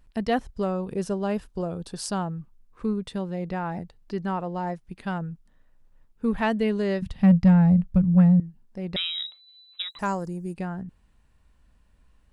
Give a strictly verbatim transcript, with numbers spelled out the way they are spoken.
A death blow is a life blow to some, who till they died did not alive become, who had they lived had died, but when they died, mortality begun.